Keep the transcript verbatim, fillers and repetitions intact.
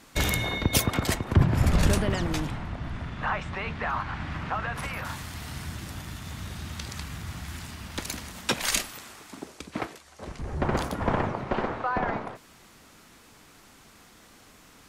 Killed an enemy. Nice takedown. How'd that feel?